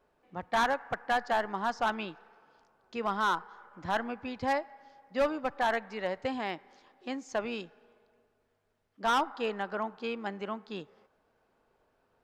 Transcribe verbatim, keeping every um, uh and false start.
भट्टारक पट्टाचार्य महास्वामी की वहाँ धर्मपीठ है। जो भी भट्टारक जी रहते हैं, इन सभी गांव के नगरों के मंदिरों की